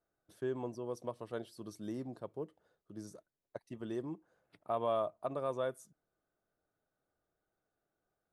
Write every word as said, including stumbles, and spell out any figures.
Filmen und sowas macht wahrscheinlich so das Leben kaputt, so dieses aktive Leben. Aber andererseits